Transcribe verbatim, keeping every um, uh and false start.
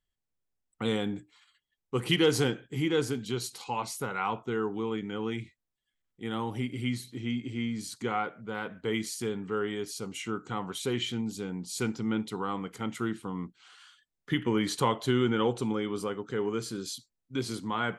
And look, he doesn't he doesn't just toss that out there willy-nilly. You know, he he's he he's got that based in various, I'm sure, conversations and sentiment around the country from people that he's talked to, and then ultimately was like, okay, well, this is this is my